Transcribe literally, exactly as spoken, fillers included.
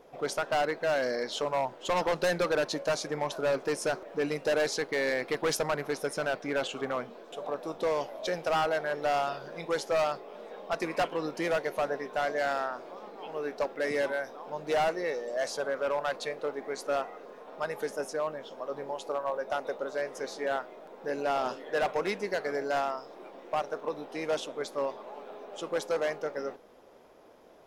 in questa carica e sono, sono contento che la città si dimostri all'altezza dell'interesse che, che questa manifestazione attira su di noi, soprattutto centrale nella, in questa attività produttiva che fa dell'Italia uno dei top player mondiali, e essere Verona al centro di questa manifestazione, insomma, lo dimostrano le tante presenze sia della, della politica che della parte produttiva su questo, su questo evento che